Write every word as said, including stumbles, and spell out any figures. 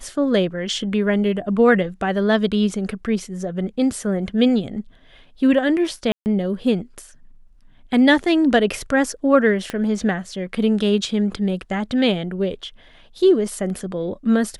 successful labors should be rendered abortive by the levities and caprices of an insolent minion, he would understand no hints, and nothing but express orders from his master could engage him to make that demand which, he was sensible, must